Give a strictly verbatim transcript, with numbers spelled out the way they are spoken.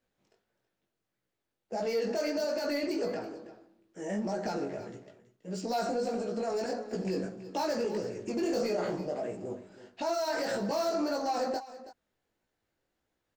കാരണം എഴുത്തറിയുന്ന ആൾക്ക് അത് എഴുതി വെക്കാം, ഏഹ് മറക്കാതിരിക്കാൻ വേണ്ടി. നബി സല്ലല്ലാഹു അലൈഹി വസല്ലം സംബന്ധിച്ചിടത്തോളം അങ്ങനെ പറ്റില്ല. ഖാല ഇബ്നു കസീർ, ഇബ്നു കസീർ റഹിമഹുല്ലാഹ് പറയുന്നു, ഹാ ഇഖ്ബാർ മിൻ അല്ലാഹി തആല